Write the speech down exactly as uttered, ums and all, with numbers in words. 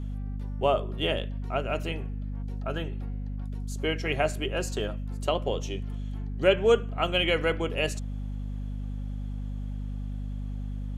Well, yeah, I, I think I think Spirit Tree has to be S tier. It teleports you. Redwood, I'm gonna go Redwood S tier.